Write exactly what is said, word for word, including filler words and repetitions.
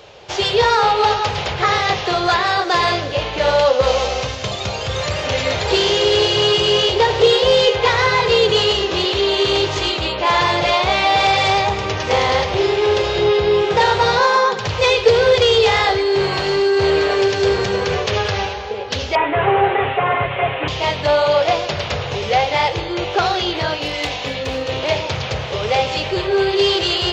しよう、あとは万華鏡、月の光に導かれ、何度も巡り合う。星座の中で数え占う恋の行方、同じ国に